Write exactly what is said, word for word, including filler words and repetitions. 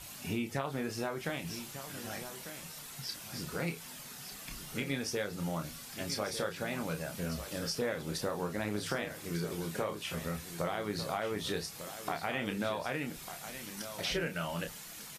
He tells me this is how he trains. He tells me this is how he trains. This is great. Meet me in the stairs in the morning. And so I start training with him yeah. in the stairs. We start working. He was a trainer. He was a, a coach. Okay. But I was, I was just, I, I didn't even know. I didn't even. I should have known it.